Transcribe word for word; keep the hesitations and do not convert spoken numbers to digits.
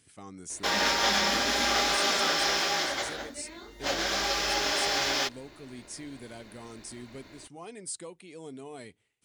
Found this thing. Locally too that I've gone to, but this one in Skokie, Illinois